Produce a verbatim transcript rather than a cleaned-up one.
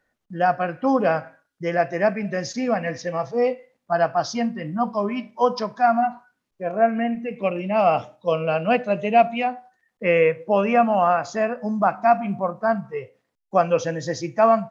la apertura de la terapia intensiva en el Semafé para pacientes no COVID, ocho camas, que realmente coordinadas con la nuestra terapia, eh, podíamos hacer un backup importante cuando se necesitaban